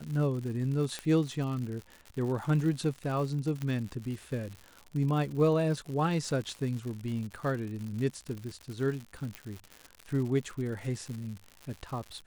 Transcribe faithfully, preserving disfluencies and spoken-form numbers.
know that in those fields yonder there were hundreds of thousands of men to be fed, we might well ask why such things were being carted in the midst of this deserted country through which we are hastening at top speed.